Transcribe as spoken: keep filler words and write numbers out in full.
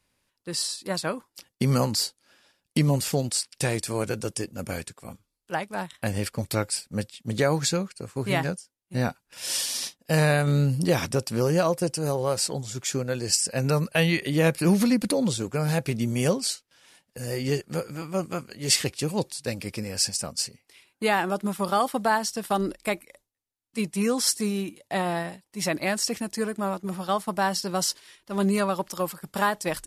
Dus ja, zo. Iemand, iemand vond tijd worden dat dit naar buiten kwam. Blijkbaar. En heeft contact met, met jou gezocht? Of hoe ging ja. dat? Ja. Um, ja, dat wil je altijd wel als onderzoeksjournalist. En, dan, en je, je hebt, hoe verliep het onderzoek? Dan heb je die mails. Uh, je, w, w, w, je schrikt je rot, denk ik, in eerste instantie. Ja, en wat me vooral verbaasde van... Kijk, die deals die, uh, die zijn ernstig natuurlijk. Maar wat me vooral verbaasde was de manier waarop er over gepraat werd